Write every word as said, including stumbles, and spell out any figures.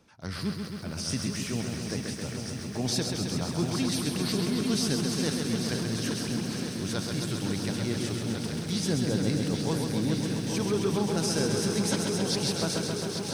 Ajoute à la séduction du texte le concept de la reprise fait aujourd'hui recette certes qui permet surtout aux artistes dont les carrières se font entre une dizaine d'années de revenir sur le devant de la scène. C'est exactement ce qui se passe.